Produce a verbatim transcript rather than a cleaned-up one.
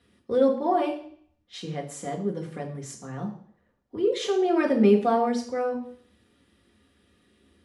"Little boy," she had said with a friendly smile, "will you show me where the Mayflowers grow?"